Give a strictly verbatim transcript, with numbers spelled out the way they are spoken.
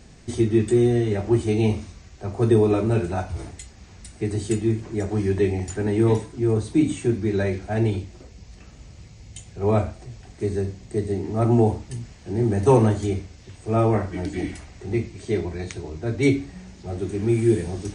시드페 야부 행이 다 코데 올라나르다 이제 시드 야부 유댕이 그러나 your your speech should be like honey 로아 그제 그제 normal 아니 메도나지 flower 나지 근데 이게 그래서 다디 나도 그 미유래 나도